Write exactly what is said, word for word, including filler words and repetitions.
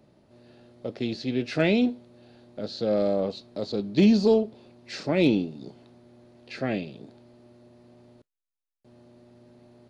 Okay, you see the train? That's a, that's a diesel train. Train.